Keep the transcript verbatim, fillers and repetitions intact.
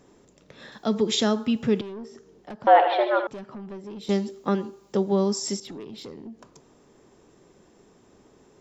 A book shall be produced, a collection of their conversations on the world's situation.